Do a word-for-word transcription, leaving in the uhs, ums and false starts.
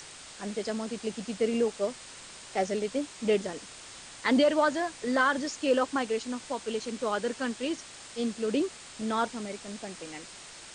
आणि त्याच्यामुळे तिथले कितीतरी लोक काय झाले ते डेड झाले. And there was a large scale of migration of population to other countries, including North American continent.